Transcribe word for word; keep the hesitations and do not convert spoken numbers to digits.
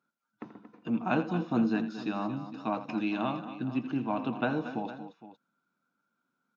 Im Alter von sechs Jahren trat Lea in die private Belfort.